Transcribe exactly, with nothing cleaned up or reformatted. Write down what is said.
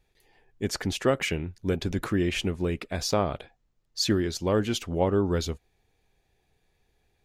Its construction led to the creation of Lake Assad, Syria's largest water reservoir.